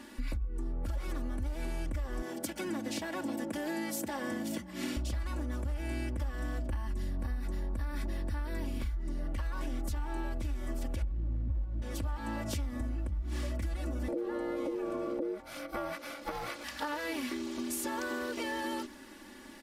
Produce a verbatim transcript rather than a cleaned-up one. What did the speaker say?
Putting on my makeup, taking another shot of all the good stuff. Shining when I wake up. I, I, I, I, out here talking, forget who's watching. Good and moving. I, I, I, I saw you.